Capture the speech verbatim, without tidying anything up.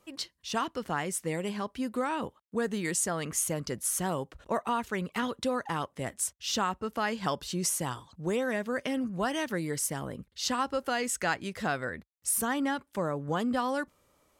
Shopify's there to help you grow. Whether you're selling scented soap or offering outdoor outfits, Shopify helps you sell. Wherever and whatever you're selling, Shopify's got you covered. Sign up for a one dollar